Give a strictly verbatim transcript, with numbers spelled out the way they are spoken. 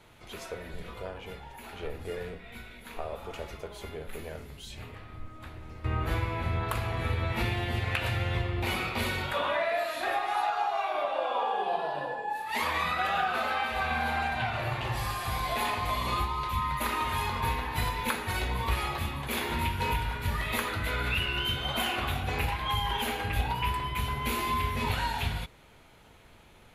představení dokáže, že je gay a pořád to tak v sobě jako nějak musí.